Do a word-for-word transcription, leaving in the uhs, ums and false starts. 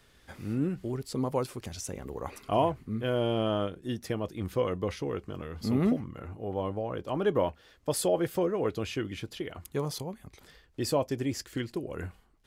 Mm. Året som har varit får vi kanske säga ändå då. Ja, mm. eh, i temat inför börsåret menar du, som mm. kommer och vad har varit. Ja, men det är bra. Vad sa vi förra året om tjugo tjugotre? Ja, vad sa vi egentligen? Vi sa att det är ett riskfyllt år.